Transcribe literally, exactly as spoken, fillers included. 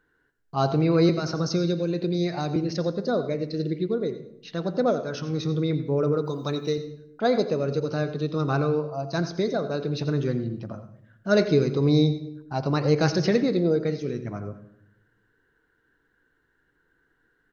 আর তুমি ওই পাশাপাশি ওই যে বললে তুমি বিজনেসটা করতে চাও, গ্যাজেট ট্যাজেট বিক্রি করবে, সেটা করতে পারো। তার সঙ্গে সঙ্গে তুমি বড় বড় কোম্পানিতে ট্রাই করতে পারো, যে কোথাও একটা যদি তোমার ভালো চান্স পেয়ে যাও তাহলে তুমি সেখানে জয়েন নিয়ে নিতে পারো। তাহলে কি হয়, তুমি আহ, তোমার এই কাজটা ছেড়ে দিয়ে তুমি ওই কাজে চলে যেতে পারো।